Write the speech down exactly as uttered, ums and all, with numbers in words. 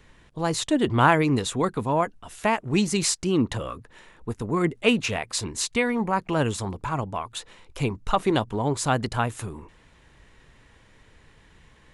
While I stood admiring this work of art, a fat, wheezy steam tug with the word Ajax in staring black letters on the paddle box came puffing up alongside the Typhoon.